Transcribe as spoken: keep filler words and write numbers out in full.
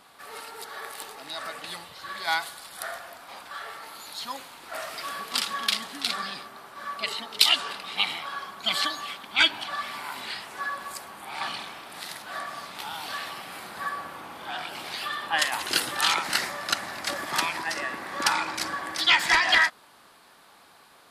Dernier papillon, c'est bien. Attention. Pourquoi tu tournes le cul, mon ami? Attention. Attention. Allez, allez, allez.